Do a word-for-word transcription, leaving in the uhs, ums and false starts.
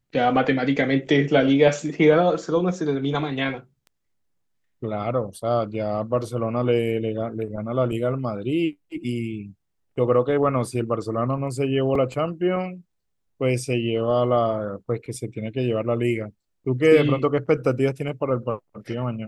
Ya matemáticamente la liga, si si gana Barcelona, se termina mañana. Claro, o sea, ya Barcelona le, le, ga- le gana la Liga al Madrid y yo creo que, bueno, si el Barcelona no se llevó la Champions, pues se lleva la, pues que se tiene que llevar la Liga. ¿Tú qué, de pronto, Sí, qué expectativas tienes para el partido de mañana?